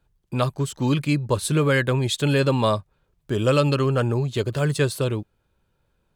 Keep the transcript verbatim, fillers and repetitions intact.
నాకు స్కూల్కి బస్సులో వెళ్ళటం ఇష్టం లేదమ్మా. పిల్లలందరూ నన్ను ఎగతాళి చేస్తారు.